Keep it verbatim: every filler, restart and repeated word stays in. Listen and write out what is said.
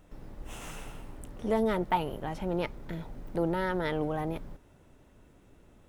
เรื่องงานแต่งอีกแล้วใช่ไหมเนี่ยอ่ะดูหน้ามารู้แล้วเนี่ย